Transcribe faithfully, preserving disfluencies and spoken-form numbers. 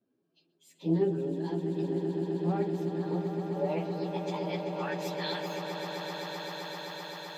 Skinner grew up in Portsmouth, where he attended Portsmouth